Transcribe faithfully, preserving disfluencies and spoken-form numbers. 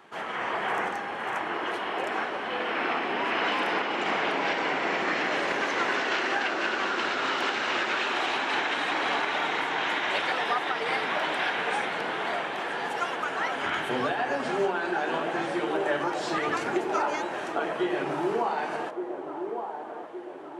Well, that is one I don't think you'll ever see again. One.